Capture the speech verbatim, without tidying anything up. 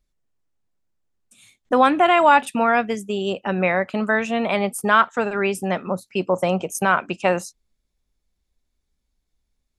The one that I watch more of is the American version, and it's not for the reason that most people think. It's not because